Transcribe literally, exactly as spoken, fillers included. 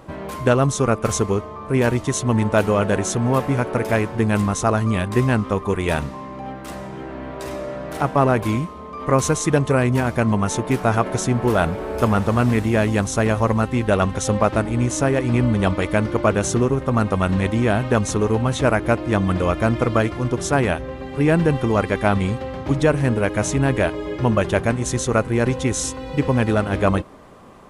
Dalam surat tersebut, Ria Ricis meminta doa dari semua pihak terkait dengan masalahnya dengan Teuku Ryan. Apalagi, proses sidang cerainya akan memasuki tahap kesimpulan. Teman-teman media yang saya hormati, dalam kesempatan ini saya ingin menyampaikan kepada seluruh teman-teman media dan seluruh masyarakat yang mendoakan terbaik untuk saya, Ryan dan keluarga kami, ujar Hendra Kasinaga, membacakan isi surat Ria Ricis di Pengadilan Agama